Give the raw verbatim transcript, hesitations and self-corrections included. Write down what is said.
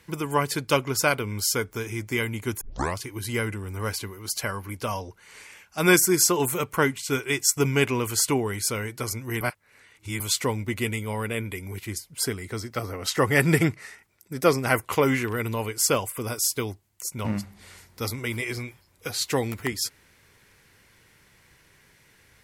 But the writer Douglas Adams said that he, the only good thing about it was Yoda and the rest of it was terribly dull. And there's this sort of approach that it's the middle of a story, so it doesn't really have a strong beginning or an ending, which is silly because it does have a strong ending. It doesn't have closure in and of itself, but that's still it's not mm. doesn't mean it isn't a strong piece.